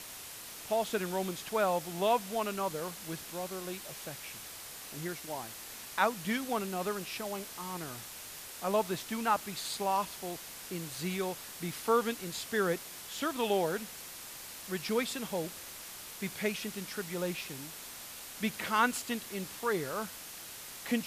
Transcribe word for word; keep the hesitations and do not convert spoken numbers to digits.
Paul said in Romans twelve, love one another with brotherly affection. And here's why. Outdo one another in showing honor. I love this. Do not be slothful in zeal. Be fervent in spirit. Serve the Lord. Rejoice in hope. Be patient in tribulation. Be constant in prayer.